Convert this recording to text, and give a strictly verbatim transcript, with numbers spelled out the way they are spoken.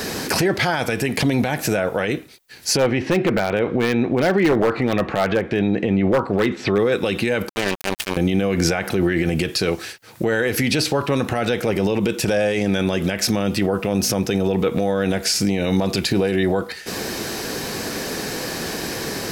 clear path, I think, coming back to that, right? So if you think about it, when whenever you're working on a project and, and you work right through it, like you have clear and you know exactly where you're going to get to. Where if you just worked on a project like a little bit today, and then like next month you worked on something a little bit more, and next, you know, month or two later you work.